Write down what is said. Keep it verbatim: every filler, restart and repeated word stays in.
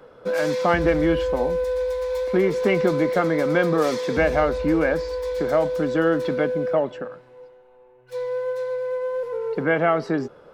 and find them useful, please think of becoming a member of Tibet House U S to help preserve Tibetan culture. Tibet House is